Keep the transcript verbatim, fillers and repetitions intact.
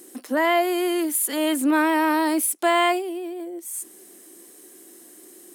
Place is my space.